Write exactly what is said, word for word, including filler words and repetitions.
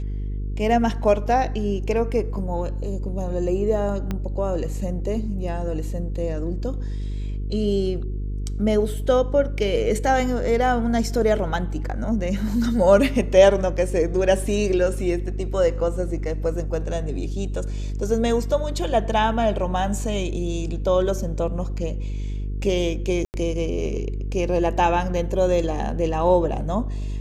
que era más corta y creo que como, eh, como la leí de un poco adolescente, ya adolescente adulto, y me gustó porque estaba en, era una historia romántica, ¿no? De un amor eterno que se dura siglos y este tipo de cosas y que después se encuentran de viejitos. Entonces me gustó mucho la trama, el romance y todos los entornos que, que, que, que, que relataban dentro de la, de la obra, ¿no?